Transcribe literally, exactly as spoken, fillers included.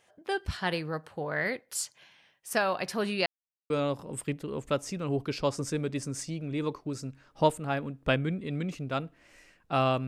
The Putty Report. So I told you yesterday. Noch auf, auf Platz sieben hochgeschossen sind mit diesen Siegen, Leverkusen, Hoffenheim und bei Mün- in München dann. Ähm,